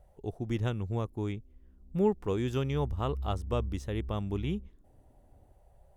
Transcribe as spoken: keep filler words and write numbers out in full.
অসুবিধা নোহোৱাকৈ মোৰ প্ৰয়োজনীয় ভাল আচবাব বিচাৰি পাম বুলি